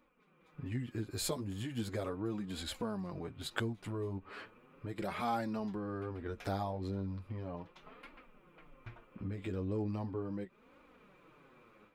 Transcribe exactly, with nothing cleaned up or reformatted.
You, it's something that you just got to really just experiment with. Just go through, make it a high number, make it a thousand, you know, make it a low number, make